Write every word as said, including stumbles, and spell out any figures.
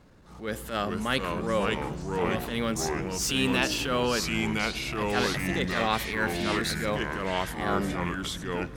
with, uh, with Mike uh, Rowe. Mike Rowe. If anyone's well, seen that show, it, seen that show, I, got, I think it got off air a few years ago. It got off air um, a few years ago.